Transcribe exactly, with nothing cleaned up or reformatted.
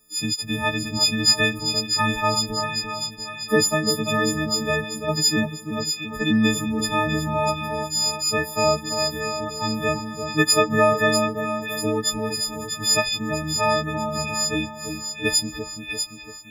Seems to be headed into the state of the hospital. First time to the jury room today. Obviously, pretty miserable time in the so far. And um, looks like we are going forward towards reception and environment. See, listen, listen, listen.